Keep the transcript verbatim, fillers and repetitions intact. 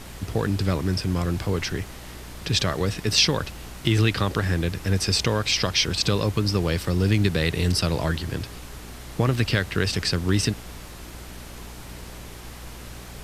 important developments in modern poetry. To start with, it's short, easily comprehended, and its historic structure still opens the way for living debate and subtle argument. One of the characteristics of recent